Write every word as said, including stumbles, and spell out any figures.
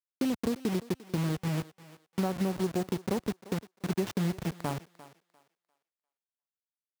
Или крысы летит спиной вниз, на дно глубокой пропасти, где шумит река.